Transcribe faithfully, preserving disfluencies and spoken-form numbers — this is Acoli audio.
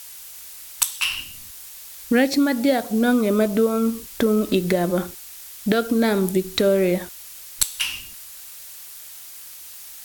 Rec madyak nonge madwong tung I gaba dog nam Victoria.